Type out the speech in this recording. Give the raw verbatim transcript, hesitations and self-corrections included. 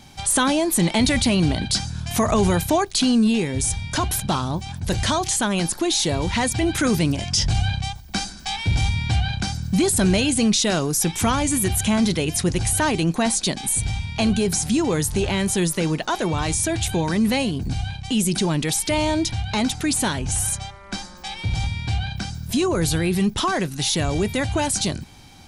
Science and entertainment. For over fourteen years, Kopfball, the cult science quiz show, has been proving it. This amazing show surprises its candidates with exciting questions and gives viewers the answers they would otherwise search for in vain. Easy to understand and precise. Viewers are even part of the show with their question.